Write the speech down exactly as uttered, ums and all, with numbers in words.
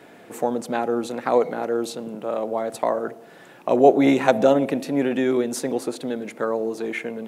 Performance matters and how it matters and uh, why it's hard. Uh, what we have done and continue to do in single system image parallelization and